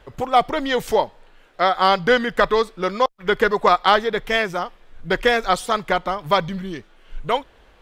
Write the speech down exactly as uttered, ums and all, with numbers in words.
pour la première fois, euh, en deux mille quatorze, le nombre de Québécois âgés de quinze ans, de quinze à soixante-quatre ans, va diminuer. Donc,